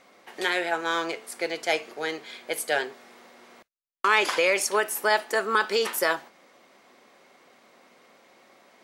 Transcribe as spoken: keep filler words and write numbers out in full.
know how long it's going to take when it's done. Alright, there's what's left of my pizza.